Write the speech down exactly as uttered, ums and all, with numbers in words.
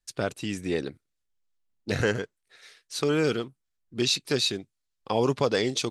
Ekspertiz diyelim. Soruyorum. Beşiktaş'ın Avrupa'da en çok